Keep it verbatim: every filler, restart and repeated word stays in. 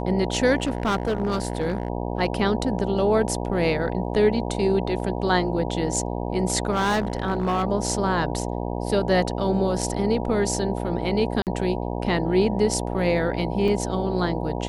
In the Church of Paternoster, I counted the Lord's Prayer in thirty-two different languages, inscribed on marble slabs, so that almost any person from any country can read this prayer in his own language.